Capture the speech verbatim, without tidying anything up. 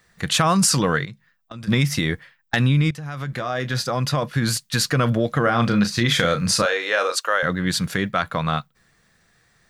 a chancellery underneath you, and you need to have a guy just on top who's just going to walk around in a t-shirt and say, yeah, that's great, I'll give you some feedback on that.